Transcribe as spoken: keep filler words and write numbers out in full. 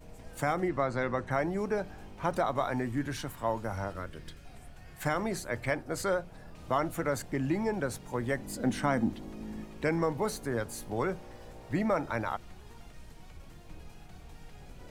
Fermi war selber kein Jude, hatte aber eine jüdische Frau geheiratet. Fermis Erkenntnisse waren für das Gelingen des Projekts entscheidend. Denn man wusste jetzt wohl, wie man eine